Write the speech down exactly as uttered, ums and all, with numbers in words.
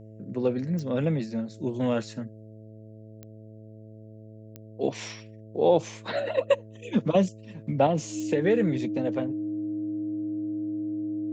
Bulabildiniz mi? Öyle mi izliyorsunuz? Uzun versiyon. Of. Of. Ben ben severim Yüzüklerin Efendisi.